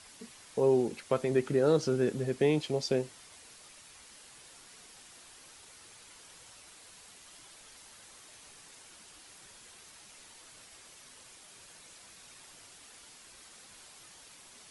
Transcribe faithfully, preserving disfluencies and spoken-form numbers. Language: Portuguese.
Ou, tipo, atender crianças de, de repente, não sei.